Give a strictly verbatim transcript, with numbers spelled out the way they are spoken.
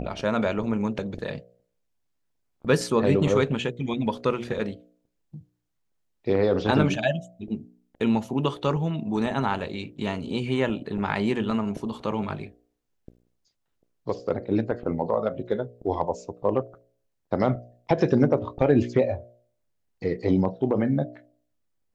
عشان ابيع لهم المنتج بتاعي. بس حلو واجهتني قوي. شويه مشاكل وانا بختار الفئه دي. ايه هي انا المشاكل مش دي؟ عارف المفروض اختارهم بناء على ايه، يعني ايه هي المعايير اللي انا المفروض اختارهم عليها. بص انا كلمتك في الموضوع ده قبل كده وهبسطها لك. تمام. حته ان انت تختار الفئه آه، المطلوبه منك،